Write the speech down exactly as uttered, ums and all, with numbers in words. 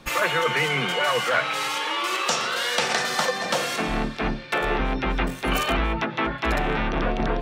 Pleasure of being well dressed.